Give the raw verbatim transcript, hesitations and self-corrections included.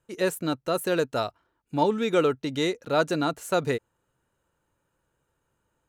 S ನತ್ತ ಸೆಳೆತ, ಮೌಲ್ವಿಗಳೊಟ್ಟಿಗೆ ರಾಜನಾಥ್ ಸಭೆ